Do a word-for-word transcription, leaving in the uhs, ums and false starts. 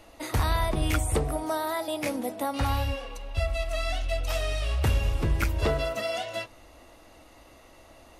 Aris kumali ng batamang